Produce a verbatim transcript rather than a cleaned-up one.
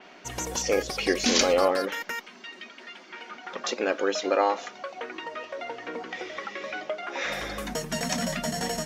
This thing is piercing my arm. I'm taking that bracelet off.